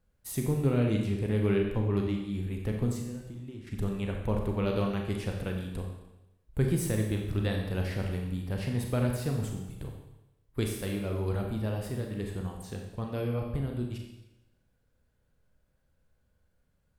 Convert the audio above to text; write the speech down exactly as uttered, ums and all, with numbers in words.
Secondo la legge che regola il popolo degli Ivrit è considerato illecito ogni rapporto con la donna che ci ha tradito. Poiché sarebbe imprudente lasciarla in vita, ce ne sbarazziamo subito. Questa io l'avevo rapita la sera delle sue nozze, quando aveva appena dodici anni.